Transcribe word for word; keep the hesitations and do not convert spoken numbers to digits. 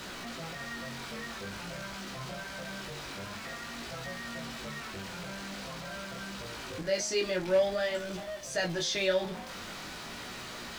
They see me rolling, said the shield.